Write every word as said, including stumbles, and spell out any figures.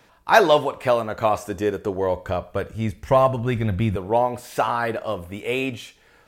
I love what Kellyn Acosta did at the World Cup, but he's probably going to be the wrong side of the age